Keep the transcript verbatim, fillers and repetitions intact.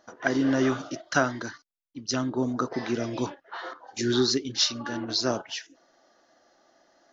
ari nayo itanga ibyangombwa kugira ngo byuzuze inshingano zabyo